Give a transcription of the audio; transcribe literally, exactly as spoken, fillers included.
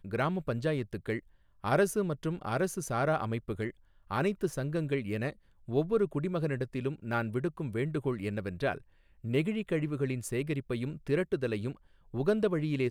கிராம பஞ்சாயத்துக்கள், அரசு மற்றும் அரசு சாரா அமைப்புகள், அனைத்து சங்கங்கள் என ஒவ்வொரு குடிமகனிடத்திலும் நான் விடுக்கும் வேண்டுகோள் என்னவென்றால், நெகிழி கழிவுகளின் சேகரிப்பையும் திரட்டுதலையும் உகந்த வழியிலே